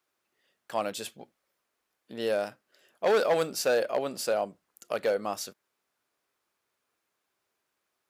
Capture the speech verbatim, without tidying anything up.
kind of just yeah. I w I wouldn't say I wouldn't say I'm I go massive.